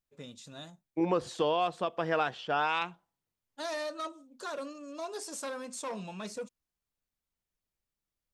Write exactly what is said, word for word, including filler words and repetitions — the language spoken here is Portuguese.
repente, né? Uma só, só pra relaxar. É, não, cara, não necessariamente só uma, mas se eu